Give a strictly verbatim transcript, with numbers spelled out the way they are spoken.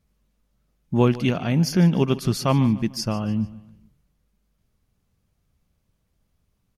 Wollt ihr einzeln oder zusammen bezahlen?